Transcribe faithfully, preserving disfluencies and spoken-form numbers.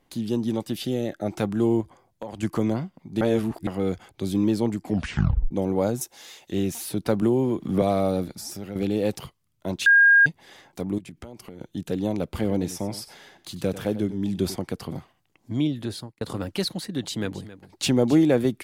qui viennent d'identifier un tableau hors du commun, dans une maison du Compiègne, dans l'Oise. Et ce tableau va se révéler être un tableau du peintre italien de la pré-Renaissance qui daterait de mille deux cent quatre-vingts. mille deux cent quatre-vingts. Qu'est-ce qu'on sait de Cimabue ? Cimabue, il a vécu